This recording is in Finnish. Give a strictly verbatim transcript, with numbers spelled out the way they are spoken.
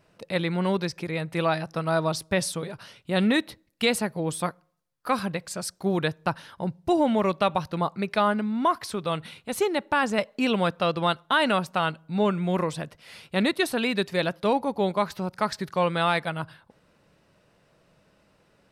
Eli mun uutiskirjan tilaajat on aivan spessuja. Ja nyt kesäkuussa kahdeksas kuudetta on Puhumuru-tapahtuma, mikä on maksuton, ja sinne pääsee ilmoittautumaan ainoastaan mun muruset. Ja nyt jos sä liityt vielä toukokuun kaksituhattakaksikymmentäkolme aikana